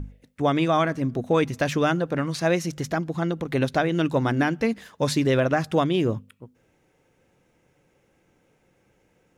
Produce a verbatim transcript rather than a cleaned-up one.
tu amigo ahora te empujó y te está ayudando, pero no sabes si te está empujando porque lo está viendo el comandante o si de verdad es tu amigo.